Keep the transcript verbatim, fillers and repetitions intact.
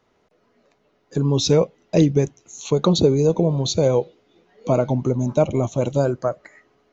El Museo Abbe fue concebido como museo para complementar la oferta del parque.